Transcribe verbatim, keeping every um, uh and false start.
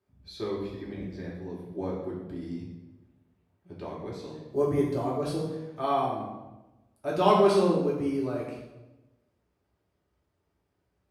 So, can you give me an example of what would be a dog whistle? What would be a dog whistle? Um, a dog whistle would be like